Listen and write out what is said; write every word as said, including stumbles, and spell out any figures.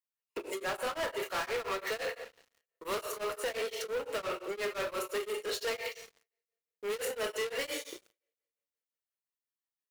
Ja sam die Frage, was macht ihr eigentlich drunter und mir, weil was dahinter steckt, mir ist natürlich